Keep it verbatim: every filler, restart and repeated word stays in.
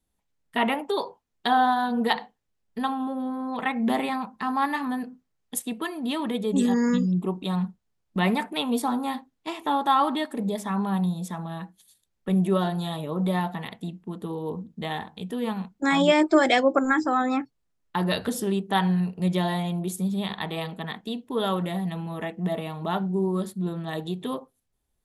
Kadang tuh eh, nggak nemu Rekdar yang amanah men- meskipun dia udah jadi admin Hmm, grup yang banyak nih misalnya. Eh tahu-tahu dia kerja sama nih sama penjualnya. Ya udah kena tipu tuh. Dah itu yang nah iya agak itu ada aku pernah soalnya. agak kesulitan ngejalanin bisnisnya. Ada yang kena tipu lah udah nemu Rekdar yang bagus. Belum lagi tuh